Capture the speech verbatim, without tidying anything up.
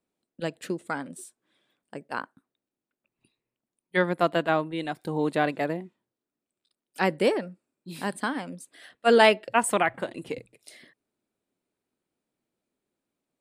like true friends like that. You ever thought that that would be enough to hold y'all together? I did at times, but like that's what I couldn't kick.